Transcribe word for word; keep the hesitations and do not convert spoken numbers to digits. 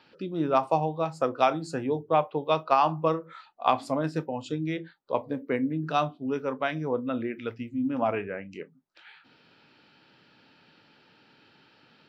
में इजाफा होगा, सरकारी सहयोग प्राप्त होगा, काम पर आप समय से पहुंचेंगे तो अपने पेंडिंग काम पूरे कर पाएंगे, वरना लेट लतीफी में मारे जाएंगे।